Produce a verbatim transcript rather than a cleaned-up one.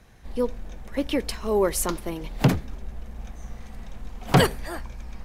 You'll break your toe or something.